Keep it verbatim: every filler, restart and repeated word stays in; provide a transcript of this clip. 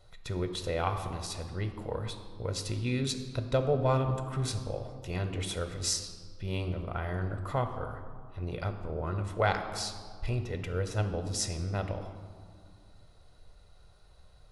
to which the Theophanes had recourse was to use a double-bottomed crucible, the undersurface being of iron or copper, and the upper one of wax, painted to resemble the same metal.